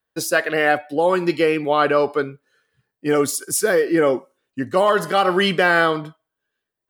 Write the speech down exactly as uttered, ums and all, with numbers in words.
the second half, blowing the game wide open. You know, say, you know, your guard's got to rebound.